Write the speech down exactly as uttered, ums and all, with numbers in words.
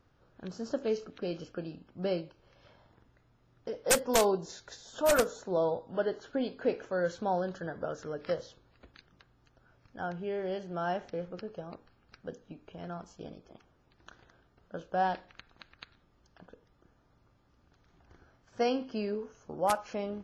And since the Facebook page is pretty big, it, it loads sort of slow, but it's pretty quick for a small internet browser like this. Now here is my Facebook account, but you cannot see anything. Press back. Okay. Thank you for watching.